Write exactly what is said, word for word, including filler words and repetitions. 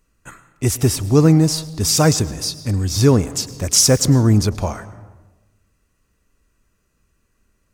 It's this willingness, decisiveness, and resilience that sets Marines apart.